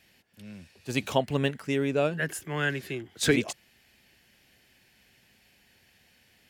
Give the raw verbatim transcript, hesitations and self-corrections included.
Mm. Does he complement Cleary though? That's my only thing. So he,